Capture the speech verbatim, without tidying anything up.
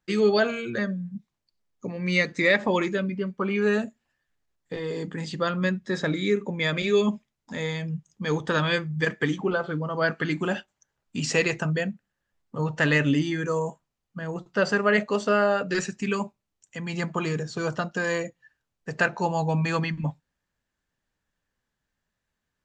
Digo, igual, em, como mi actividad favorita en mi tiempo libre, eh, principalmente salir con mis amigos. Eh, me gusta también ver películas, soy bueno para ver películas y series también. Me gusta leer libros, me gusta hacer varias cosas de ese estilo en mi tiempo libre. Soy bastante de, de estar como conmigo mismo.